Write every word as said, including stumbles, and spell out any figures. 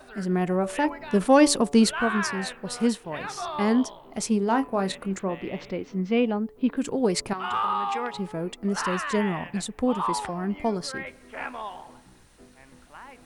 As a matter of fact, the voice of these provinces was his voice, and, as he likewise controlled the estates in Zeeland, he could always count on a majority vote in the States General in support of his foreign policy.